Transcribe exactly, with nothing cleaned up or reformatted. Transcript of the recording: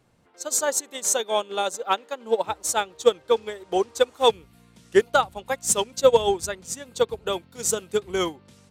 Sunshine City Sài Gòn là dự án căn hộ hạng sang chuẩn công nghệ bốn chấm không, kiến tạo phong cách sống châu Âu dành riêng cho cộng đồng cư dân thượng lưu.